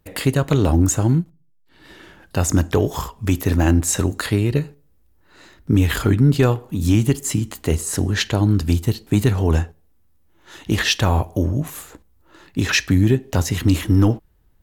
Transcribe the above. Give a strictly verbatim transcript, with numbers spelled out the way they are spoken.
merken aber langsam, dass wir doch wieder zurückkehren wollen. Wir können ja jederzeit diesen Zustand wieder wiederholen. Ich stehe auf, ich spüre, dass ich mich noch